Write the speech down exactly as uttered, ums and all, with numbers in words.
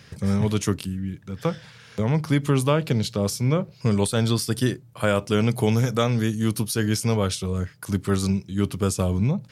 Yani o da çok iyi bir detay. Ama Clippers'dayken işte aslında Los Angeles'taki hayatlarını konu eden bir YouTube serisine başlıyorlar Clippers'ın YouTube hesabından.